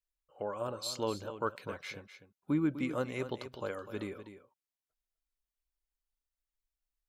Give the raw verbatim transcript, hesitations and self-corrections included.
or on a slow network connection, we would be unable to play our video.